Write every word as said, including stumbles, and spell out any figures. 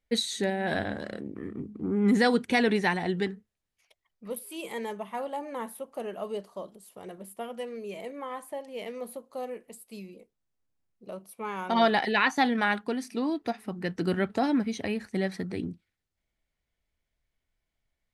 مش آه، نزود كالوريز على قلبنا. بصي، انا بحاول امنع السكر الابيض خالص، فانا بستخدم يا اما عسل يا اما سكر ستيفيا، لو تسمعي اه عنه. لا، العسل مع الكولسلو تحفة بجد، جربتها مفيش اي اختلاف صدقيني.